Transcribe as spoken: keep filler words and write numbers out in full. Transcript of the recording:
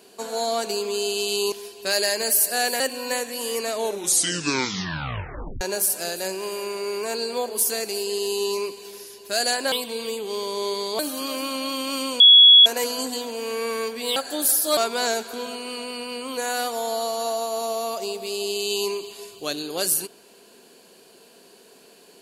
الظالمين فلنسألن الذين أرسلوا لنسألن المرسلين فلنعلم عليهم بقص وما كنا غائبين والوزن